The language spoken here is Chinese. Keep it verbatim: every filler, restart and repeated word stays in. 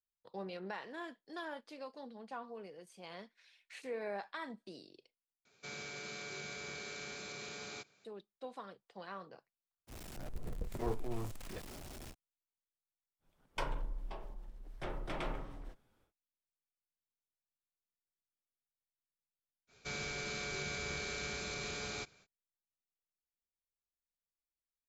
我明白。那那这个共同账户里的钱是按笔就都放同样的。不不也